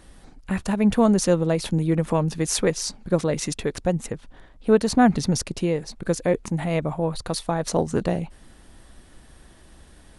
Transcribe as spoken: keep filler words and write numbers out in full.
After having torn the silver lace from the uniforms of his Swiss, because lace is too expensive, he would dismount his musketeers, because oats and hay of a horse cost five sols a day.